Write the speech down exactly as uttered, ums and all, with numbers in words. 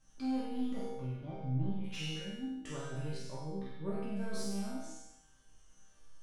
Do you agree that David made children, twelve years old, work in those mills?